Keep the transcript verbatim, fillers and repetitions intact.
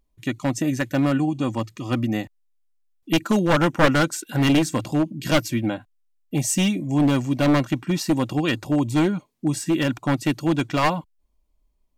que contient exactement l'eau de votre robinet. EcoWater Products analyse votre eau gratuitement. Ainsi, vous ne vous demanderez plus si votre eau est trop dure ou si elle contient trop de chlore